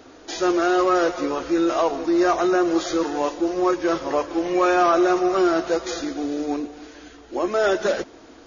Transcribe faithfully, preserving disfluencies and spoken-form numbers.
السماوات وفي الأرض يعلم سركم وجهركم ويعلم ما تكسبون وما تأتون